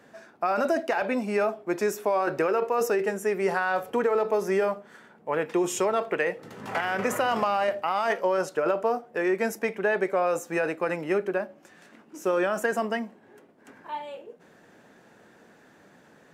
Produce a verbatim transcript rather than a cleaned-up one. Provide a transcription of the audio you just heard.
Another cabin here, which is for developers. So you can see we have two developers here, only two shown up today. And these are my iOS developer. You can speak today because we are recording you today. So you want to say something? Hi.